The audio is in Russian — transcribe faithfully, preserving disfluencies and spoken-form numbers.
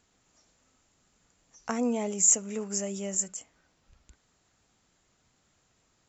а не алиса в люк заезать